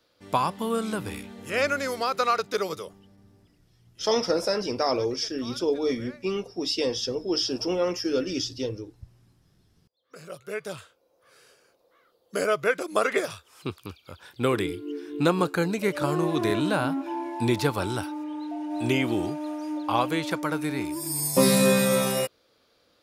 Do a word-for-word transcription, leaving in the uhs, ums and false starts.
ಪಾಪವಲ್ಲವೇ? ಏನು ನೀವು ಮಾತನಾಡುತ್ತಿರುವುದು? 商船三井大楼是一座位于兵库县神户市中央区的历史建筑。मेरा बेटा मेरा बेटा मर गया. ನೋಡಿ, ನಮ್ಮ ಕಣ್ಣಿಗೆ ಕಾಣುವುದೆಲ್ಲ ನಿಜವಲ್ಲ. ನೀವು ಆವೇಶ ಪಡದಿರಿ.